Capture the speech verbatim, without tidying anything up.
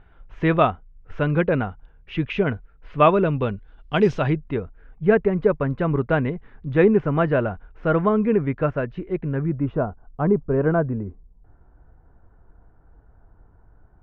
सेवा, संघटना, शिक्षण, स्वावलंबन आणि साहित्य या त्यांच्या पंचामृताने जैन समाजाला सर्वांगीण विकासाची एक नवी दिशा आणि प्रेरणा दिली.